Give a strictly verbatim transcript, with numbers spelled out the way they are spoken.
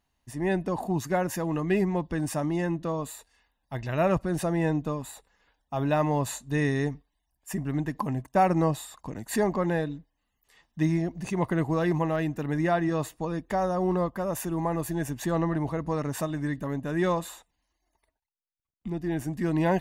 juzgarse a uno mismo, pensamientos, aclarar los pensamientos. Hablamos de simplemente conectarnos, conexión con Él. Dijimos que en el judaísmo no hay intermediarios, puede cada uno, cada ser humano sin excepción, hombre y mujer, puede rezarle directamente a Dios. No tiene sentido ni ángeles